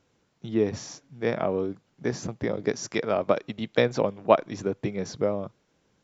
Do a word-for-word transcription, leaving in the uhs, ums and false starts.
yes then I will that's something I will get scared lah but it depends on what is the thing as well ah